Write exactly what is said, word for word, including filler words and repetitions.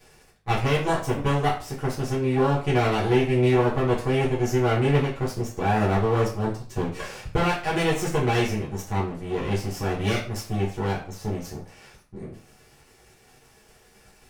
I've heard lots of build-ups to Christmas in New York, you know, like leaving New York on the twentieth of December. I've never hit Christmas Day, and I've always wanted to. But, I, I mean, it's just amazing at this time of year, as you say, the atmosphere throughout the city. So,